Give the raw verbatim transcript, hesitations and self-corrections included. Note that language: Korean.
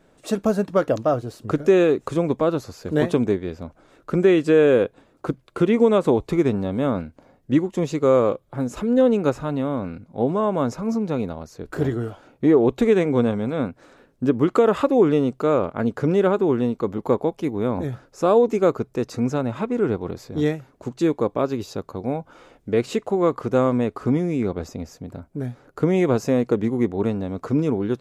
칠 퍼센트밖에 안 빠졌습니다. 그때 그 정도 빠졌었어요. 네. 고점 대비해서. 근데 이제 그, 그리고 나서 어떻게 됐냐면 미국 증시가 한 삼 년인가 사 년 어마어마한 상승장이 나왔어요. 또. 그리고요. 이게 어떻게 된 거냐면은 이제 물가를 하도 올리니까 아니 금리를 하도 올리니까 물가가 꺾이고요. 네. 사우디가 그때 증산에 합의를 해버렸어요. 예. 국제유가가 빠지기 시작하고 멕시코가 그 다음에 금융위기가 발생했습니다. 네. 금융위기 발생하니까 미국이 뭘 했냐면 금리를 올렸